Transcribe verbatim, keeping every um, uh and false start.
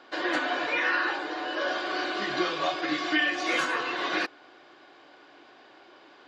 You dumb uppity bitch!